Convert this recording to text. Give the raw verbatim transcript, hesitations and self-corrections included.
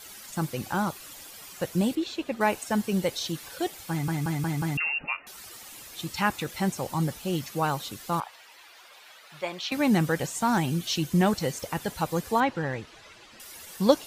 something up, but maybe she could write something that she could plan. plan, plan, plan. She tapped her pencil on the page while she thought. Then she remembered a sign she'd noticed at the public library. Look